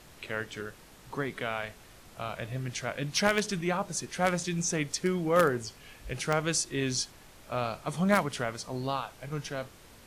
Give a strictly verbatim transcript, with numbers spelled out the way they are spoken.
character, great guy, uh, and him and Tra- and Travis did the opposite. Travis didn't say two words, and Travis is. Uh, I've hung out with Travis a lot. I know Trav